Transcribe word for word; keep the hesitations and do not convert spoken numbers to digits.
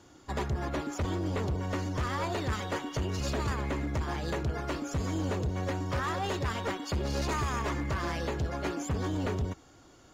Ada ke bensinho, ai lagartixa, ai meu benzinho, ai lagartixa, ai meu benzinho.